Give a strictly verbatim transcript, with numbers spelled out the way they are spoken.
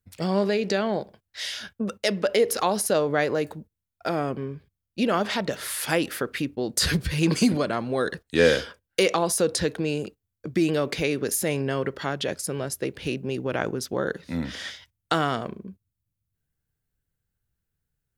Oh, they don't. B eh, but it's also, right, like, um, you know, I've had to fight for people to pay me what I'm worth. Yeah. It also took me being okay with saying no to projects unless they paid me what I was worth. Mm. Um